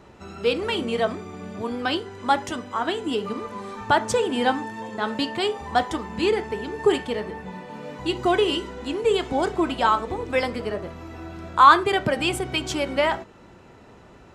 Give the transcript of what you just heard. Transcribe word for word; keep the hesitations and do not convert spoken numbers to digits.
வெண்மை நிறம் உண்மை மற்றும் அமைதியையும், பச்சை நிறம் நம்பிக்கை மற்றும் வீரத்தையும் குறிக்கிறது. இக்கொடி இந்திய போர்க்கொடியாகவும் விளங்குகிறது. ஆந்திர பிரதேசத்தைச் சேர்ந்த